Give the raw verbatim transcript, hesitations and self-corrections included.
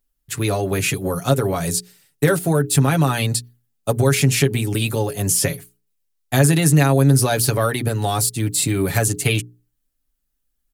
which we all wish it were otherwise. Therefore, to my mind, abortion should be legal and safe. As it is now, women's lives have already been lost due to hesitation.